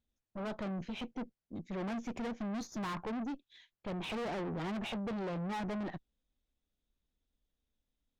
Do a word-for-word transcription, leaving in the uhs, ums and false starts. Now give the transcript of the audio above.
هو كان في حتة في رومانسي كده في النص مع كوميدي، كان حلو قوي. يعني انا بحب ال- النوع ده من الافلام.